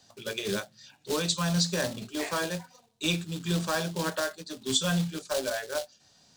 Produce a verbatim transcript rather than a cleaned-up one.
लगेगा। तो OH minus क्या है, न्यूक्लियोफाइल है। एक न्यूक्लियोफाइल को हटा के जब दूसरा न्यूक्लियोफाइल आएगा